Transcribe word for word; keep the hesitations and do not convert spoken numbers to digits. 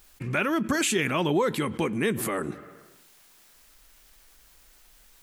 Better appreciate all the work you're putting in, Fern.